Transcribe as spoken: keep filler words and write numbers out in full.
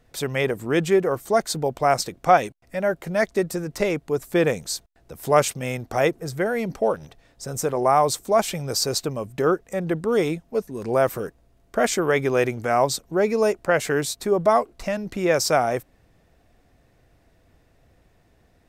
Tapes are made of rigid or flexible plastic pipe and are connected to the tape with fittings. The flush main pipe is very important since it allows flushing the system of dirt and debris with little effort. Pressure regulating valves regulate pressures to about ten P S I.